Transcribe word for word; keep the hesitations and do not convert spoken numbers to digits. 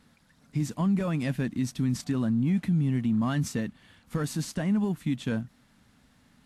His ongoing effort is to instill a new community mindset for a sustainable future